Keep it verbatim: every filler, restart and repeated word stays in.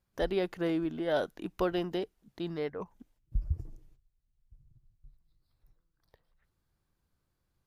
Daría credibilidad y por ende dinero.